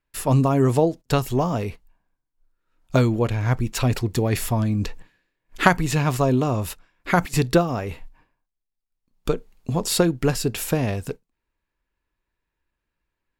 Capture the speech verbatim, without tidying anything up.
on thy revolt doth lie. Oh, what a happy title do I find! Happy to have thy love, happy to die. But what so blessed fair that